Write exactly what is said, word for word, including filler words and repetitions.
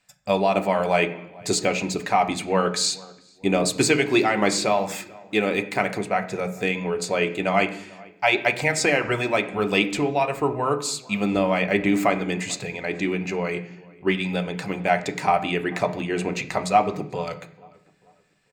a lot of our like discussions of copies works, you know, specifically I myself, you know, it kind of comes back to that thing where it's like, you know, I, I, I can't say I really like relate to a lot of her works, even though I, I do find them interesting and I do enjoy reading them and coming back to Kabi every couple of years when she comes out with a book.